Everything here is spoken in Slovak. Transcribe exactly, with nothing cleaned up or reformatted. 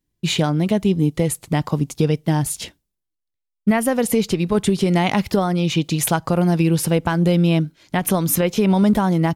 išiel negatívny test na covid devätnásť. Na záver si ešte vypočujte najaktuálnejšie čísla koronavírusovej pandémie. Na celom svete je momentálne na